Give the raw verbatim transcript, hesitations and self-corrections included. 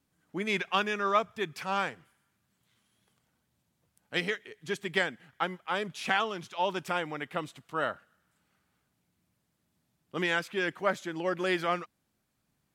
We need uninterrupted time. I hear, just again, I'm, I'm challenged all the time when it comes to prayer. Let me ask you a question. Lord lays on